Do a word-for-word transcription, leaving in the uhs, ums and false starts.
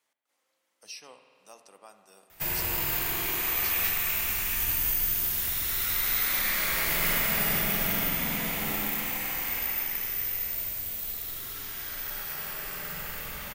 Això, d'altra banda,